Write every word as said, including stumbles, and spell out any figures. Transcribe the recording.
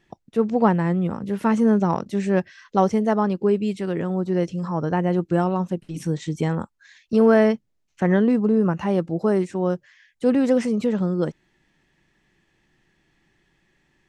就不管男女啊，就发现的早，就是老天在帮你规避这个人，我觉得也挺好的，大家就不要浪费彼此的时间了，因为反正绿不绿嘛，他也不会说，就绿这个事情确实很恶心。